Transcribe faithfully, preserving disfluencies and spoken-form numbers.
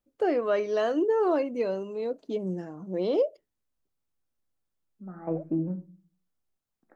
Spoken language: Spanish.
Estoy bailando. Ay, Dios mío, ¿quién la ve? Mae, sí.